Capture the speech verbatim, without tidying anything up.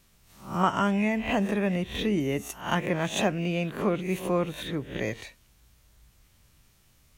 A angen penderfynu pryd ac yna trefnu ein cwrdd i ffwrdd rhywbryd.